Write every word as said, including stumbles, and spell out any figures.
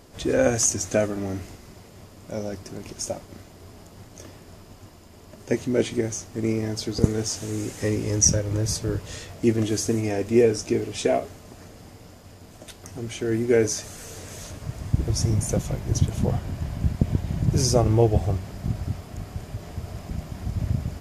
Just a stubborn one. I like to make it stop. Thank you much, you guys. Any answers on this, any, any insight on this, or even just any ideas, give it a shout. I'm sure you guys have seen stuff like this before. This is on a mobile home.